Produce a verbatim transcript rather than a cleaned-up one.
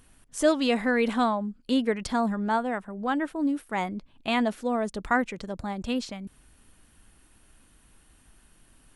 Sylvia hurried home, eager to tell her mother of her wonderful new friend and of Flora's departure to the plantation.